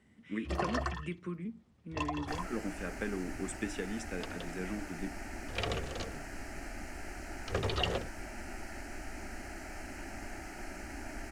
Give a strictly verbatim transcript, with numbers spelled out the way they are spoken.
Oui. Comment tu dépollues une, une bière? Alors on fait appel aux, aux spécialistes, à, à des agences de dépollution.